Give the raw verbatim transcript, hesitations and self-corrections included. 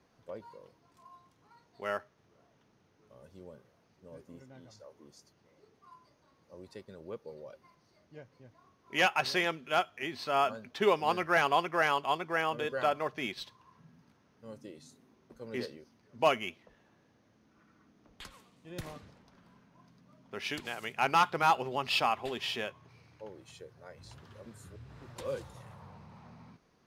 bike though. Where? Uh, he went northeast, east, southeast. Are we taking a whip or what? Yeah, yeah. Yeah, I see him. No, he's uh, two of them on the ground, on the ground, on the ground on the at ground. Uh, northeast. Northeast. Coming to he's get you. Buggy. Get in, on. They're shooting at me. I knocked him out with one shot. Holy shit. Holy shit, nice. I'm good.